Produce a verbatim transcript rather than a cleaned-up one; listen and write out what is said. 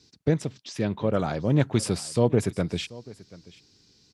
penso sia ancora live. Ogni acquisto sopra i settantacinque